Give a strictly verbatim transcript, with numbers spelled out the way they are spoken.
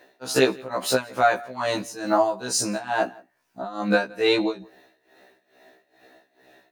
let's say put up seventy-five points and all this and that, um, that they would